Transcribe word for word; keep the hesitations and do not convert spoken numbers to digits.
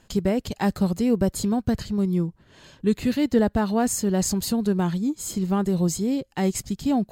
Québec accordée aux bâtiments patrimoniaux. Le curé de la paroisse L'Assomption de Marie, Sylvain Desrosiers, a expliqué en